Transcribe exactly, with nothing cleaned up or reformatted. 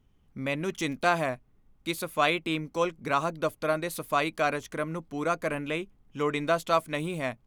ਮੈਨੂੰ ਚਿੰਤਾ ਹੈ ਕਿ ਸਫ਼ਾਈ ਟੀਮ ਕੋਲ ਗ੍ਰਾਹਕ ਦਫ਼ਤਰਾਂ ਦੇ ਸਫ਼ਾਈ ਕਾਰਜਕ੍ਰਮ ਨੂੰ ਪੂਰਾ ਕਰਨ ਲਈ ਲੋੜੀਂਦਾ ਸਟਾਫ ਨਹੀਂ ਹੈ।